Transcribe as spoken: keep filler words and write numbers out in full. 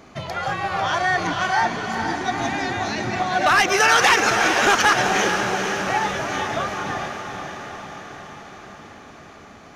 ভাই ভিতরে ওঠেন।